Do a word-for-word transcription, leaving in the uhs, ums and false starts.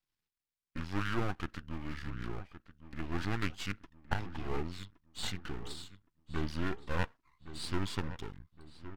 Évoluant en catégorie junior, il rejoint l'équipe Hargreaves Cycles, basée à Southampton.